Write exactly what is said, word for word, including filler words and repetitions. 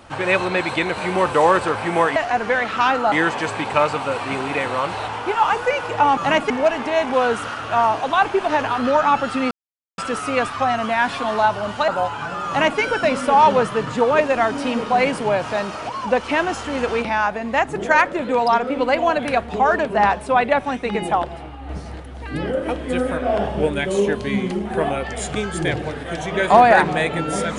You've been able to maybe get in a few more doors or a few more at a very high level years just because of the, the Elite Eight run? You know, I think, um, and I think what it did was uh, a lot of people had more opportunities to see us play on a national level and play level. And I think what they saw was the joy that our team plays with and the chemistry that we have, and that's attractive to a lot of people. They want to be a part of that, so I definitely think it's helped. How different will next year be from a scheme standpoint? Because you guys are oh, very yeah. Megan-centric.